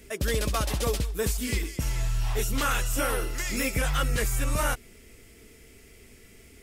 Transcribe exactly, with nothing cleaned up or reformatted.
Hey Green, I'm about to go, let's get it. It's my turn, nigga, I'm next in line.